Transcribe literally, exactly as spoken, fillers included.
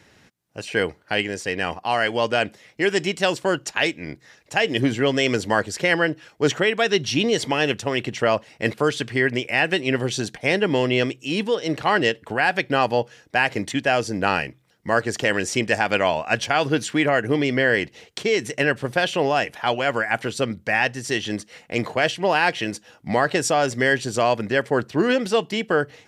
That's true. How are you going to say no? All right, well done. Here are the details for Titan. Titan, whose real name is Marcus Cameron, was created by the genius mind of Tony Cottrell and first appeared in the Advent Universe's Pandemonium Evil Incarnate graphic novel back in two thousand nine. Marcus Cameron seemed to have it all. A childhood sweetheart whom he married, kids, and a professional life. However, after some bad decisions and questionable actions, Marcus saw his marriage dissolve and therefore threw himself deeper